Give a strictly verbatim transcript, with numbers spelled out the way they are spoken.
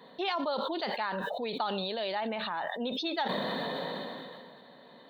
พี่เอาเบอร์ผู้จัดการคุยตอนนี้เลยได้ไหมคะนี่พี่จะ